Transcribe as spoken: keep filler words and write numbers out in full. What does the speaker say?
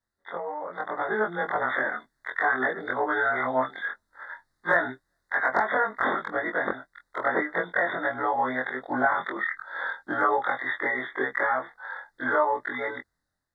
το να το δείτε δεν το επαναφέραν. Και καλά την λεγόμενη αναγόνιση. Δεν τα κατάφεραν, αλλά το παιδί πέθανε. Το παιδί δεν πέθανε λόγω ιατρικού λάθους, λόγω καθυστέρησης του ΕΚΑΒ, λόγω του